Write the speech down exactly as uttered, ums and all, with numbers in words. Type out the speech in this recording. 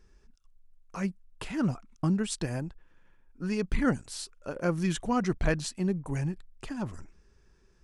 I cannot understand the appearance of these quadrupeds in a granite cavern.